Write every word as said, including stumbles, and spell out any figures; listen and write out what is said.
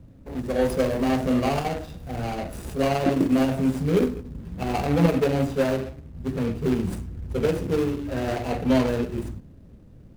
He's also a marathon large, uh, sliding nice and smooth. Uh, I'm going to demonstrate different keys. So basically, uh, at the moment, it's